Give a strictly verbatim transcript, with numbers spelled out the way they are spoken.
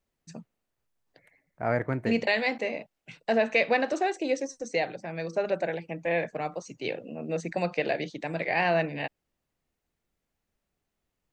A ver, cuente. Literalmente, o sea, es que, bueno, tú sabes que yo soy sociable, o sea, me gusta tratar a la gente de forma positiva, no, no soy como que la viejita amargada ni nada.